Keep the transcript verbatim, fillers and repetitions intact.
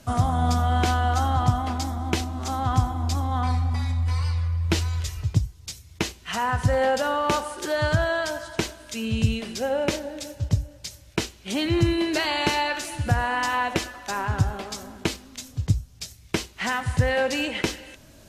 I fed off lust fever, embarrassed by the crowd. I felt he